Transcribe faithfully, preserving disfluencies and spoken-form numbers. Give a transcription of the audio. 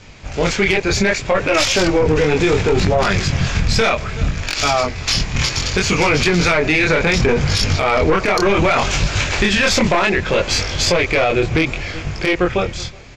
Once we get this next part, then I'll show you what we're going to do with those lines. So, uh, this was one of Jim's ideas, I think, that uh, worked out really well. These are just some binder clips. It's like uh, those big paper clips.